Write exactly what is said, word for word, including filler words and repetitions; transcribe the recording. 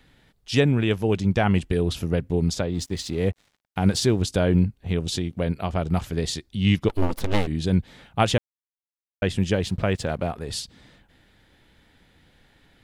generally avoiding damage bills for Red Bull and Mercedes this year. And at Silverstone, he obviously went, I've had enough of this. You've got more to lose. And I actually had a conversation with Jason Plato about this.